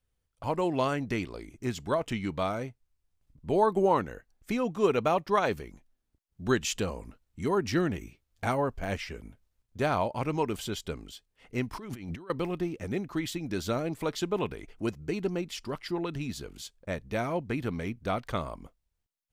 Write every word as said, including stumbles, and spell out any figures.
AutoLine Daily is brought to you by BorgWarner. Feel good about driving. Bridgestone. Your journey, our passion. Dow Automotive Systems. Improving durability and increasing design flexibility with Betamate structural adhesives at dow betamate dot com.